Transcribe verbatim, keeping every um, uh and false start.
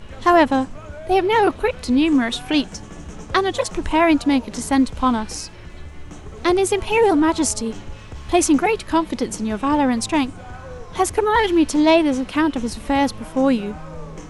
However, they have now equipped a numerous fleet, and are just preparing to make a descent upon us. And His Imperial Majesty, placing great confidence in your valour and strength, has commanded me to lay this account of his affairs before you.